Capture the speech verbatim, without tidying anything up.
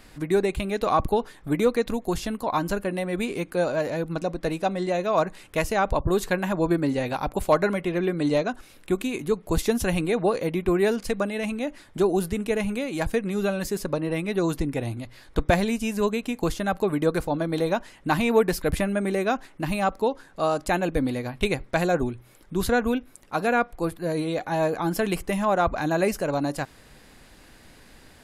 Video देखेंगे तो आपको वीडियो के थ्रू क्वेश्चन को आंसर करने में भी एक आ, मतलब तरीका मिल जाएगा और कैसे आप अप्रोच करना है वो भी मिल जाएगा। आपको फॉर्डर मटेरियल भी मिल जाएगा, क्योंकि जो क्वेश्चंस रहेंगे वो एडिटोरियल से बने रहेंगे जो उस दिन के रहेंगे, या फिर न्यूज एनालिसिस से बने रहेंगे जो उस दिन के रहेंगे। तो पहली चीज होगी कि क्वेश्चन आपको वीडियो के फॉर्म में मिलेगा, ना ही वो डिस्क्रिप्शन में मिलेगा, ना ही आपको चैनल पे मिलेगा। ठीक है, पहला रूल। दूसरा रूल, अगर आप ये आंसर लिखते हैं और आप एनालाइज करवाना चाहते